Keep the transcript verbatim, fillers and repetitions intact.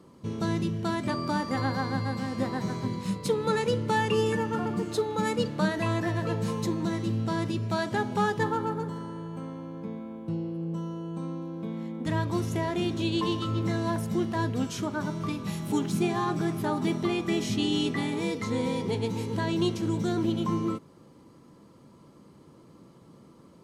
Dragostea regină asculta dulci șoapte, fulgi se agățau de plete și de gene, tainici rugămini